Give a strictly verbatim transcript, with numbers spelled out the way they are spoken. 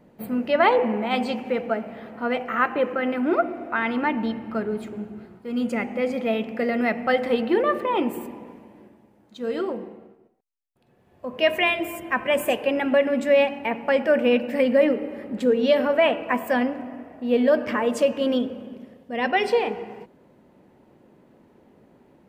શું કહેવાય? Magic paper. હવે આ પેપરને હું પાણીમાં ડીપ કરું છું તો એની જાતે જ રેડ કલરનું એપલ થઈ ગયું ને ફ્રેન્ડ્સ, જોયું? ઓકે ફ્રેન્ડ્સ, આપણે સેકન્ડ નંબરનું જોઈએ. એપલ તો રેડ થઈ ગયું. જોઈએ હવે આ સન યલો થાય છે કે નહીં. બરાબર છે?